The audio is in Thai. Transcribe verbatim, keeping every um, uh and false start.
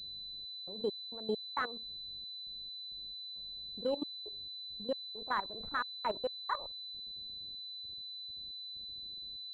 ถึงวันนี้จังรู้ไหมเรื่องกลายเป็นข่าวใหญ่ไปแล้ว